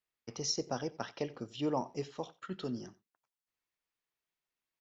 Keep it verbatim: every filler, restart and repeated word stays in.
été séparés par quelque violent effort pluttonien.